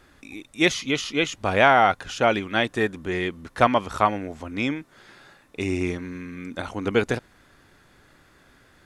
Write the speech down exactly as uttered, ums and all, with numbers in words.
יש, יש, יש בעיה קשה ליונייטד בכמה וכמה מובנים. אנחנו נדבר תכף.